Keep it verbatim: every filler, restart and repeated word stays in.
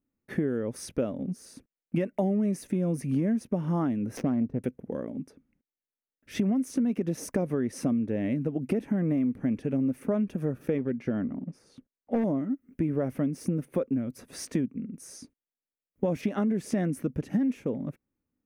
Quirrell spills, yet always feels years behind the scientific world. She wants to make a discovery someday that will get her name printed on the front of her favorite journals, or be referenced in the footnotes of students. While she understands the potential of